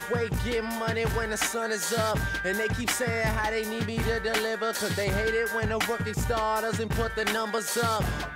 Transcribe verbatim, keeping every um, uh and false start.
Way get money when the sun is up, and they keep saying how they need me to deliver, cause they hate it when the rookie star doesn't put the numbers up.